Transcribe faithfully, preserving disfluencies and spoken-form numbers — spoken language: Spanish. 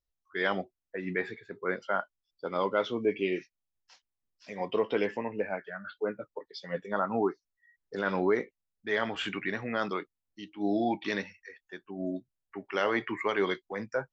Porque, digamos, hay veces que se pueden, o sea, se han dado casos de que en otros teléfonos les hackean las cuentas porque se meten a la nube. En la nube, digamos, si tú tienes un Android y tú tienes este, tu, tu clave y tu usuario de cuenta